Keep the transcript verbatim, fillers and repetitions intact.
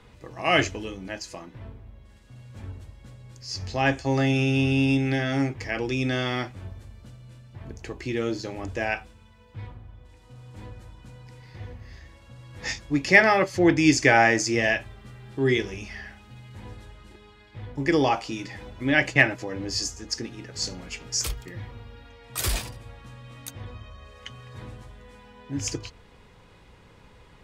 Barrage balloon, that's fun. Supply plane, uh, Catalina. With torpedoes, don't want that. We cannot afford these guys yet, really. We'll get a Lockheed. I mean, I can't afford them. It's just, it's going to eat up so much of my stuff here. Let's deploy.